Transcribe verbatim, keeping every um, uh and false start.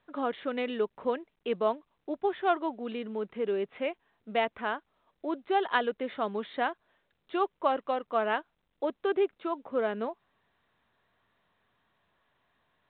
ঘর্ষণের লক্ষণ এবং উপসর্গগুলির মধ্যে রয়েছে ব্যথা, উজ্জ্বল আলোতে সমস্যা, চোখ করকর করা, অত্যধিক চোখ ঘোরানো।